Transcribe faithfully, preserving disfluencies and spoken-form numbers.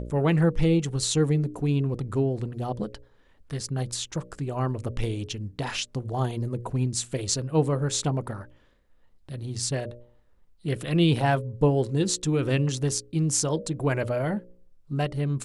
For when her page was serving the queen with a golden goblet, this knight struck the arm of the page and dashed the wine in the queen's face and over her stomacher. Then he said, "If any have boldness to avenge this insult to Guinevere, let him